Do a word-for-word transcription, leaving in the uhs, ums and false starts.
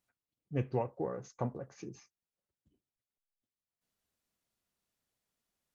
network words complexes.